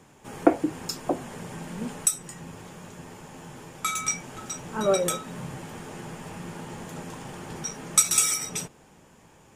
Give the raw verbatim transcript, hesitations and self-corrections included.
อร่อยเลย